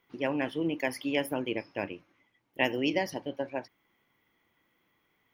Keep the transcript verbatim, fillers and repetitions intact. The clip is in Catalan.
Hi ha unes úniques guies del directori, traduïdes a totes les